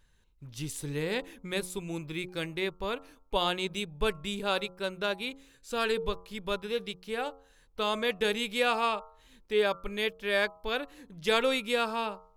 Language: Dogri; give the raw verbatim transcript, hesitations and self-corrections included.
जिसलै में समुंदरी कंढे पर पानी दी बड्डी हारी कंधा गी साढ़े बक्खी बधदे दिक्खेआ तां में डरी गेआ हा ते अपने ट्रैक पर जड़ होई गेआ हा।